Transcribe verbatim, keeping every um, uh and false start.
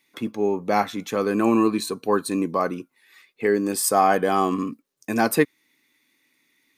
people bash each other. No one really supports anybody here in this side. Um, and that takes